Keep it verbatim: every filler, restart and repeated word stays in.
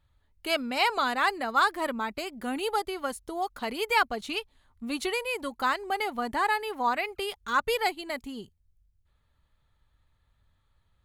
કે મેં મારા નવા ઘર માટે ઘણી બધી વસ્તુઓ ખરીદ્યા પછી વીજળીની દુકાન મને વધારાની વોરંટી આપી રહી નથી.